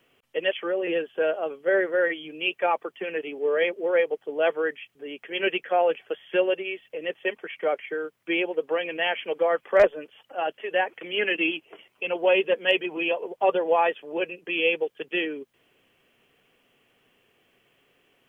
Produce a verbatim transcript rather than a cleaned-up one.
And this really is a, a very, very unique opportunity. We're, a, we're able to leverage the community college facilities and its infrastructure, be able to bring a National Guard presence uh, to that community in a way that maybe we otherwise wouldn't be able to do.